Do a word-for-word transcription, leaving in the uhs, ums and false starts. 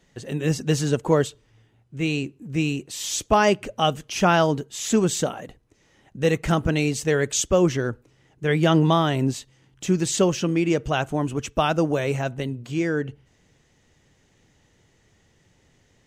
And this this is, of course, the the spike of child suicide that accompanies their exposure, their young minds, to the social media platforms, which, by the way, have been geared